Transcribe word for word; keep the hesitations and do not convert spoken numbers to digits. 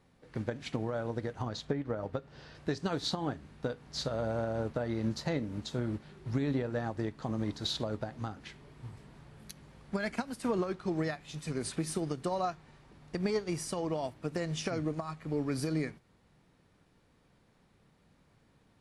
conventional rail or they get high-speed rail, but there's no sign that uh, they intend to really allow the economy to slow back much. When it comes to a local reaction to this, we saw the dollar immediately sold off, but then showed remarkable resilience.